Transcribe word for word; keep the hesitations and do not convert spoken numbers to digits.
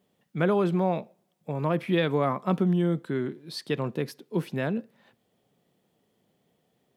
Malheureusement, on aurait pu avoir un peu mieux que ce qu'il y a dans le texte au final.